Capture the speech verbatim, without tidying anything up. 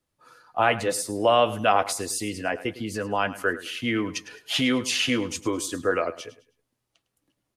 I just love Knox this season. I think he's in line for a huge, huge, huge boost in production.